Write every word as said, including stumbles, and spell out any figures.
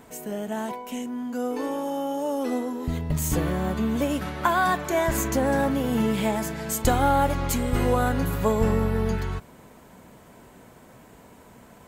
that I can go. And suddenly our destiny has started to unfold.